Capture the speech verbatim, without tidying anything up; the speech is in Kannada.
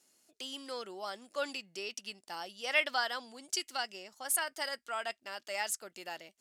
ಟೀಮ್ನೋರು ಅನ್ಕೊಂಡಿದ್ದ ಡೇಟ್ಗಿಂತ ಎರಡ್ ವಾರ ಮುಂಚಿತವಾಗೆ ಹೊಸ ಥರದ್ ಪ್ರಾಡಕ್ಟ್‌ನ ತಯಾರ್ಸ್ಕೊಟ್ಟಿದ್ದಾರೆ.